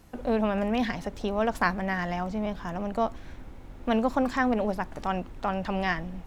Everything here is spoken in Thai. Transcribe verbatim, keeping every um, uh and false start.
เออทำไมมันไม่หายสักทีว่ารักษามานานแล้วใช่ไหมคะแล้วมันก็มันก็ค่อนข้างเป็นอุปสรรคตอนตอนทำงาน